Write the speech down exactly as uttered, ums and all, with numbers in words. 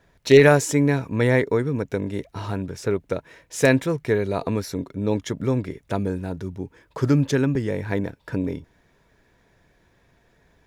ꯆꯦꯔꯥꯁꯤꯡꯅ ꯃꯌꯥꯏ ꯑꯣꯏꯕ ꯃꯇꯝꯒꯤ ꯑꯍꯥꯟꯕ ꯁꯔꯨꯛꯇ ꯁꯦꯟꯇ꯭ꯔꯦꯜ ꯀꯦꯔꯂꯥ ꯑꯃꯁꯨꯡ ꯅꯣꯡꯆꯨꯞꯂꯣꯝꯒꯤ ꯇꯥꯃꯤꯜ ꯅꯥꯗꯨꯕꯨ ꯈꯨꯗꯨꯝ ꯆꯟꯂꯝꯕ ꯌꯥꯏ ꯍꯥꯏꯅ ꯈꯪꯅꯩ꯫